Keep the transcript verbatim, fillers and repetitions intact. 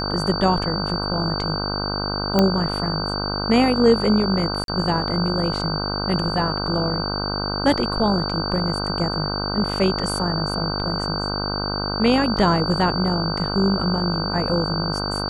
is the daughter of equality. O my friends, may I live in your midst without emulation and without glory. Let equality bring us together, and fate assign us our places. May I die without knowing to whom among you I owe the most esteem.